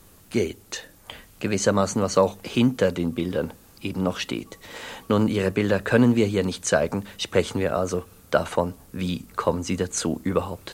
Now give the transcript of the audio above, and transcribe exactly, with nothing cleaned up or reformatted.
geht. Gewissermaßen, was auch hinter den Bildern eben noch steht. Nun, Ihre Bilder können wir hier nicht zeigen, sprechen wir also davon, wie kommen Sie dazu, überhaupt